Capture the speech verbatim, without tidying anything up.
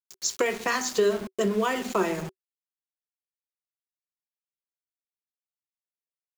spread faster than wildfire.